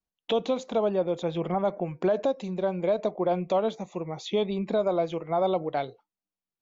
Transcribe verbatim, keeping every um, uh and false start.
Tots els treballadors a jornada completa tindran dret a quaranta hores de formació dintre de la jornada laboral.